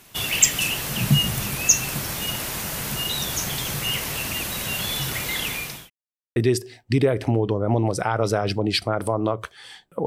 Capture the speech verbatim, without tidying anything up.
Egyrészt direkt módon, mert mondom, az árazásban is már vannak